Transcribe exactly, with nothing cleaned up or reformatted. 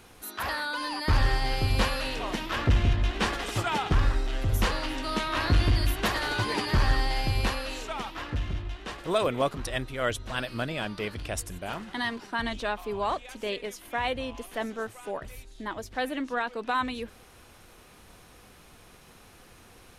Hello and welcome to N P R's Planet Money. I'm David Kestenbaum. And I'm Chana Joffe-Walt. Today is Friday, December fourth. And that was President Barack Obama. You